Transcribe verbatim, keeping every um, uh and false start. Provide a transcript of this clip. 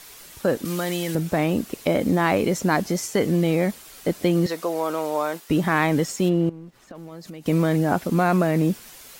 put money in the bank at night. It's not just sitting there. That things are going on behind the scenes. Someone's making money off of my money.